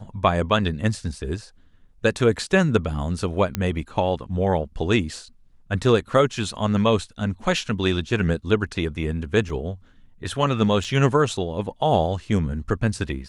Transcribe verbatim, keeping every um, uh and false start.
by abundant instances, that to extend the bounds of what may be called moral police until it crouches on the most unquestionably legitimate liberty of the individual is one of the most universal of all human propensities.